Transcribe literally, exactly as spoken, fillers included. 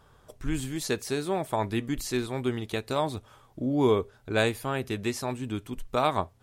plus vu cette saison, enfin début de saison deux mille quatorze, où euh, la F un était descendue de toutes parts.